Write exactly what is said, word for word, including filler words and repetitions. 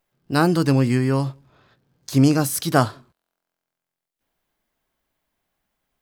何度でも言うよ。君が好きだ。